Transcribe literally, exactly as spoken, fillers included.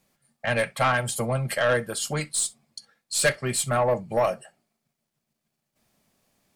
and at times the wind carried the sweet, sickly smell of blood.